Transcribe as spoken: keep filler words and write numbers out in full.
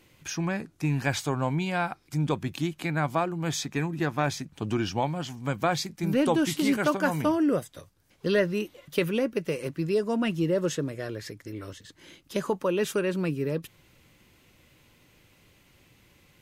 την γαστρονομία την τοπική και να βάλουμε σε καινούργια βάση τον τουρισμό μας με βάση την Δεν τοπική γαστρονομία. Δεν το συζητώ καθόλου αυτό. Δηλαδή, και βλέπετε, επειδή εγώ μαγειρεύω σε μεγάλες εκδηλώσεις και έχω πολλές φορές μαγειρέψει